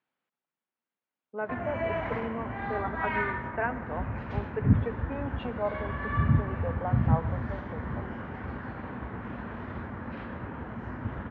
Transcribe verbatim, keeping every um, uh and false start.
La vizaĝesprimo de la administranto montris ĉe tiuj ĉi vortoj sufiĉe videblan malkontentecon.